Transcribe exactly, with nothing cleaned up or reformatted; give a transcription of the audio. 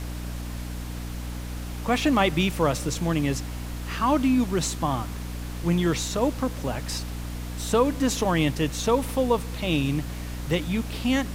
The question might be for us this morning is, how do you respond when you're so perplexed, so disoriented, so full of pain that you can't